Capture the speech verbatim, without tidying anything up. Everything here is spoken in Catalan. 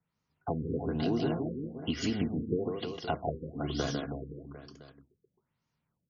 amb rebuda i fins i tot apasionant.